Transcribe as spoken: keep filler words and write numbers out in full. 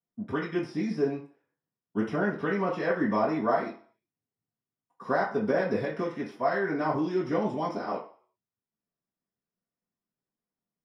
pretty good season, returned pretty much everybody, right? Crap the bed, the head coach gets fired, and now Julio Jones wants out.